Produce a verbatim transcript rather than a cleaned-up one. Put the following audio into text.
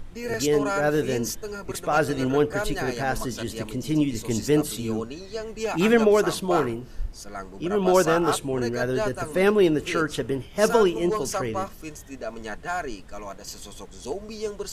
Again, rather than expositing one particular passage, is to continue to convince you, even more this morning, even more than this morning, rather, that the family and the church have been heavily infiltrated